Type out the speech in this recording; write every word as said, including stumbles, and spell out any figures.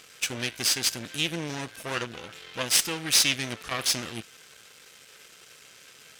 which will make the system even more portable while still receiving approximately